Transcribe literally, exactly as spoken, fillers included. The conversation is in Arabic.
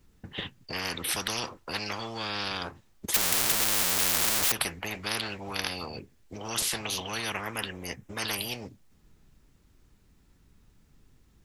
آه، الفضاء ان هو عمل شركة باي بال و- وهو سنه صغير عمل م- ملايين.